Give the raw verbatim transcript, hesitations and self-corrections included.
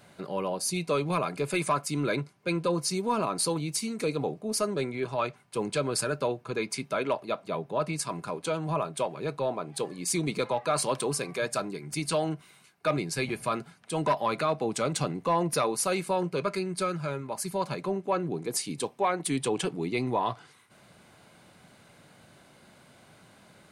俄羅斯對烏克蘭嘅非法佔領，並導致烏克蘭數以千計嘅無辜生命遇害，仲將會使得到佢哋徹底落入由嗰一啲尋求將烏克蘭作為一個民族而消滅嘅國家所組成嘅陣營之中。今年四月份，中國外交部長秦剛就西方對北京將向莫斯科提供軍援嘅持續關注做出回應話，